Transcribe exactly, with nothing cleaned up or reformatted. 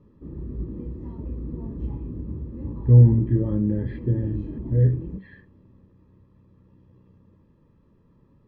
Don't you understand, right?